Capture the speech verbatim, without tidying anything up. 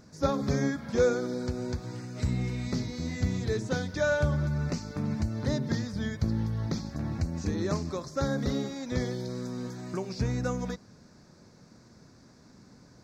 Sors du pieu, il est cinq heures, et puis zut, j'ai encore cinq minutes, plongé dans mes...